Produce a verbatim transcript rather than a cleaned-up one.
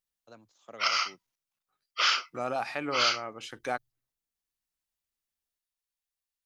بعد ما تتخرج على طول. لا لا حلو، انا بشجعك.